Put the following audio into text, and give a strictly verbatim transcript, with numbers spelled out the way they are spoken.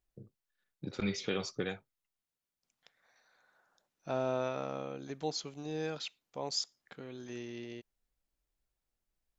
de ton expérience scolaire? Euh, les bons souvenirs, je pense que les